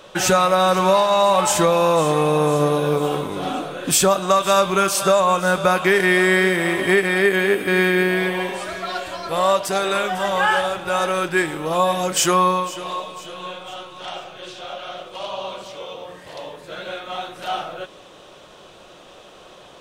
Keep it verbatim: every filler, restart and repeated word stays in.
شرروار شد انشالله قبرستان بقیع قاتل مادر در و دیوار شد